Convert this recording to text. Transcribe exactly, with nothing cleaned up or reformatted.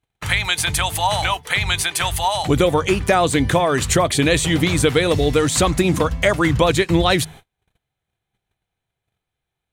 Payments until fall. No payments until fall. With over eight thousand cars, trucks, and S U Vs available, there's something for every budget and lifestyle.